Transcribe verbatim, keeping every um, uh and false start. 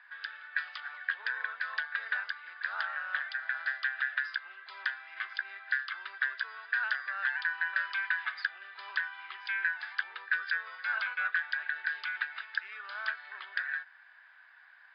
Sungguh